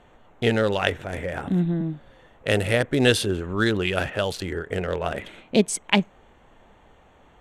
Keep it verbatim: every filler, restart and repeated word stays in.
inner life I have. Mm-hmm. And happiness is really a healthier inner life. It's, I